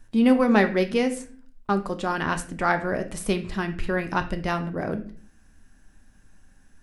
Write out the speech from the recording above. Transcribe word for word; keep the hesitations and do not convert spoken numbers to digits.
Do you know where my rig is? Uncle John asked the driver at the same time peering up and down the road.